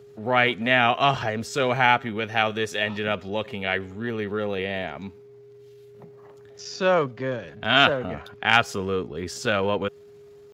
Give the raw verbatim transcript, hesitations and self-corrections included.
right now. Oh, I'm so happy with how this ended up looking. I really, really am. So good. Uh-huh. So good. Absolutely. So what uh, with